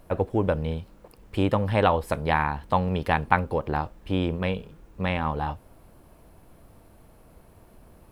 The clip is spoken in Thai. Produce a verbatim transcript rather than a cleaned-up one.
แล้วก็พูดแบบนี้พี่ต้องให้เราสัญญาต้องมีการตั้งกฎแล้วพี่ไม่ไม่เอาแล้ว